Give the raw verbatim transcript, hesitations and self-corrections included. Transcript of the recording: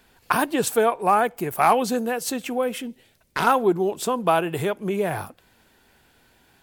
I just felt like if I was in that situation, I would want somebody to help me out.